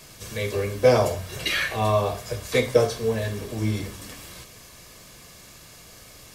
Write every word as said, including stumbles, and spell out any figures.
neighboring bell. Uh, I think that's when we